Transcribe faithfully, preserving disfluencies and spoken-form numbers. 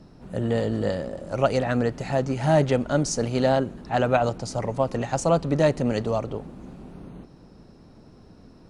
الرأي العام الاتحادي هاجم أمس الهلال على بعض التصرفات اللي حصلت بداية من إدواردو.